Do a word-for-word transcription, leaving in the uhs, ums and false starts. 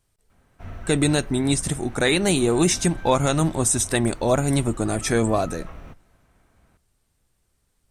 Кабінет Міністрів України є вищим органом у системі органів виконавчої влади.